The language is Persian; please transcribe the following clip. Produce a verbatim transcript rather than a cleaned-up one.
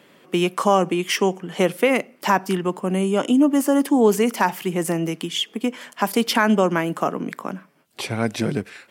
به یک کار، به یک شغل، حرفه تبدیل بکنه، یا اینو بذاره تو حوزه تفریح زندگیش، بگه هفته چند بار من این کارو میکنم. چقدر جالب.